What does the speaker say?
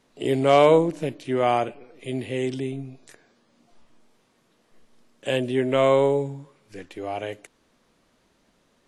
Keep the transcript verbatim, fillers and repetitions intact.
You know that you are inhaling, and you know that you are exhaling.